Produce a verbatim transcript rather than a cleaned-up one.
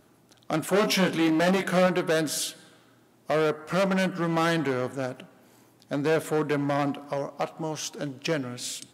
Unfortunately, many current events are a permanent reminder of that, and therefore demand our utmost and generous